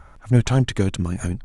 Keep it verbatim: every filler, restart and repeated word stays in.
I've no time to go to my own.